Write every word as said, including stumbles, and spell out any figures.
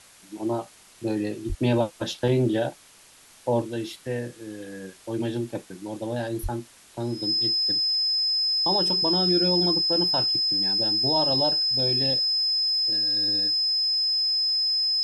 Ona böyle gitmeye başlayınca orada işte e, oymacılık yapıyordum. Orada bayağı insan tanıdım, ettim. Ama çok bana göre olmadıklarını fark ettim ya. Ben bu aralar böyle e,